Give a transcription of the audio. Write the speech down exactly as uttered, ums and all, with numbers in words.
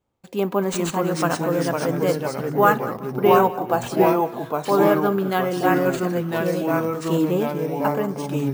tiempo necesario para poder aprender. Cuarto, preocupación. Poder dominar el arte que requiere querer aprender.